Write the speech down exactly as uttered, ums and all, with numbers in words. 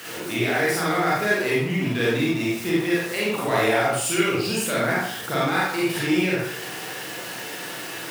Et Alexandra Martel est venue nous donner des pépites incroyables sur, justement, comment écrire